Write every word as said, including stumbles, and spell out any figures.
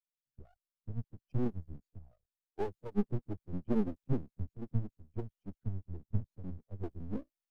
But if it changes in style, or sudden interest in gender too, can sometimes suggest you're trying to impress someone other than you.